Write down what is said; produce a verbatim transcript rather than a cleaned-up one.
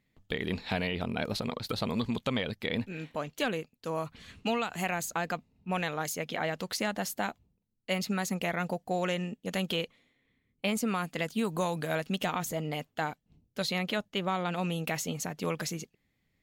peilin. Hän ei ihan näillä sanoilla sitä sanonut, mutta melkein. Pointti oli tuo. Mulla heräsi aika monenlaisiakin ajatuksia tästä ensimmäisen kerran, kun kuulin. Jotenkin ensin mä ajattelin, että you go girl, että mikä asenne, että tosiaankin otti vallan omiin käsinsä, että julkaisi